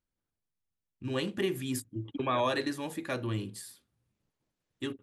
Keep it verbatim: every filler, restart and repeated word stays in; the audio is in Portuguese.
Não é imprevisto que uma hora eles vão ficar doentes. Eu